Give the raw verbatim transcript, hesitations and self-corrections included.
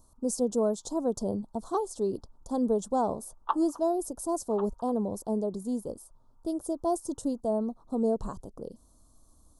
Mister George Cheverton of High Street, Tunbridge Wells, who is very successful with animals and their diseases, thinks it best to treat them homeopathically.